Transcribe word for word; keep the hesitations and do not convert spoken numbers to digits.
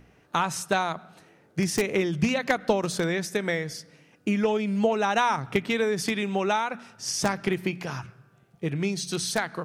hasta, dice, el día catorce de este mes, y lo inmolará. ¿Qué quiere decir inmolar? Sacrificar. It means to sacrifice.